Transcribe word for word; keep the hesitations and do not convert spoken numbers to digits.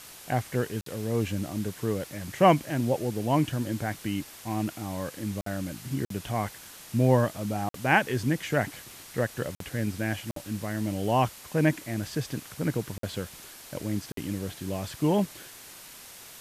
after its erosion under Pruitt and Trump, and what will the long-term impact be on our environment? Here to talk more about that is Nick Schreck, director of the Transnational Environmental Law Clinic and assistant clinical professor at Wayne State University Law School.